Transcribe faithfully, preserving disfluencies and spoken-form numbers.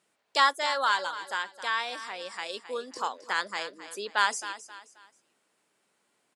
家姐話林澤街係喺觀塘，但係唔知巴士